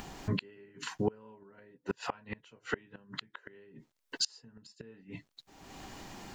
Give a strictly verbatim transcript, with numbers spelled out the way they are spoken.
gave Will Wright the financial freedom to create SimCity.